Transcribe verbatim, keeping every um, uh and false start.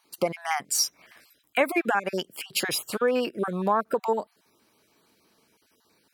It's been immense. Everybody features three remarkable